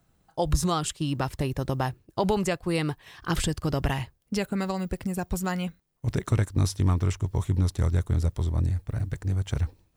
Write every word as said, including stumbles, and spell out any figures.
obzvlášť iba v tejto dobe. Obom ďakujem a všetko dobré. Ďakujeme veľmi pekne za pozvanie. O tej korektnosti mám trošku pochybnosti, ale ďakujem za pozvanie. Prajem pekný večer.